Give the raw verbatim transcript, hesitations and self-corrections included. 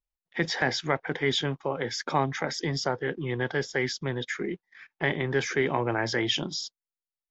It has reputation for its contracts inside the United States military and industry organizations.